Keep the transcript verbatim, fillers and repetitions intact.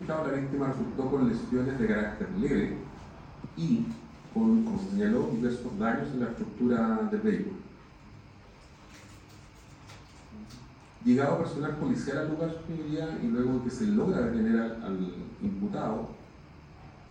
La víctima resultó con lesiones de carácter leve y, con, como señaló, diversos daños en la estructura del vehículo. Llegado personal policial al lugar, y luego que se logra detener al, al imputado,